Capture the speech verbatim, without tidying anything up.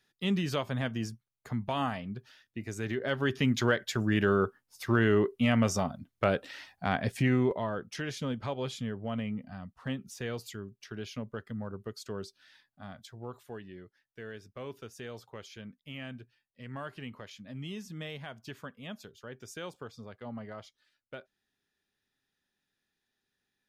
indies often have these combined because they do everything direct to reader through Amazon. But uh, if you are traditionally published and you're wanting uh, print sales through traditional brick and mortar bookstores uh, to work for you, there is both a sales question and a marketing question. And these may have different answers, right? The salesperson's like, oh my gosh, but